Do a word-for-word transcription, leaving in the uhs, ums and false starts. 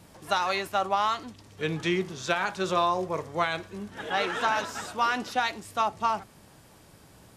Is that all you're wanting? Indeed, that is all we're wanting. Right, that's one chicken stopper.